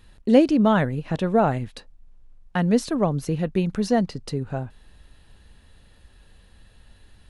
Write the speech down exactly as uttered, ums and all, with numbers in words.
Lady Myrie had arrived, and Mister Romsey had been presented to her.